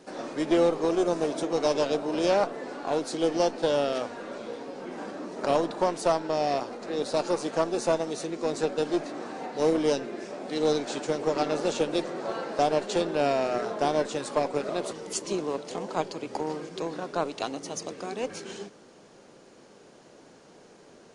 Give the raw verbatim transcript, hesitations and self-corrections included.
ვიდეო რგოლი, რომელიც უკვე გადაღებულია, აუცილებლად გაუთქვამს ამ სახელს იქამდე, სანამ ისინი კონცერტებით მოივლიან პირველ რიგში ჩვენ ქვეყანას და შემდეგ დანარჩენ დანარჩენ სხვა ქვეყნებს. ვცდილობთ, რომ ქართული კულტურა გავიტანოთ საზღვარგარეთ.